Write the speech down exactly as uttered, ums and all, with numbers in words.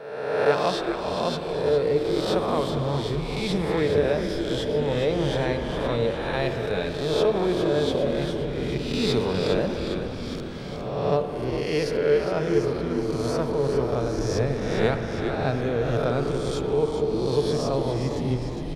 Ja, als uh, ik iets zo oud als je kiezen voor je talent, dus ondernemer zijn van je eigen talent. Het is zo moeilijk voor mensen om echt te kiezen voor hun talent. Want eerst aan je natuurlijk bestaan voor wat je talent is. Ja. En uh, je talent is gesproken, dat is op zichzelf al niet